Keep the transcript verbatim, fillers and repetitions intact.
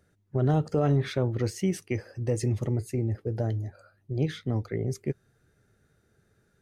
Вона актуальніша в російських дезінформаційних виданнях, ніж на українських.